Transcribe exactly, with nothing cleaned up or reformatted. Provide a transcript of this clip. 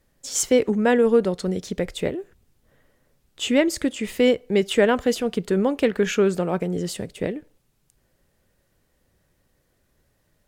satisfait ou malheureux dans ton équipe actuelle. Tu aimes ce que tu fais, mais tu as l'impression qu'il te manque quelque chose dans l'organisation actuelle.